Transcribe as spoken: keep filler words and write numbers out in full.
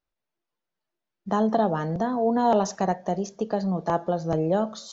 D'altra banda, una de les característiques notables del lloc